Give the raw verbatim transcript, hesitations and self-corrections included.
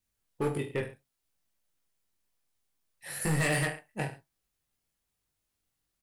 Júpiter.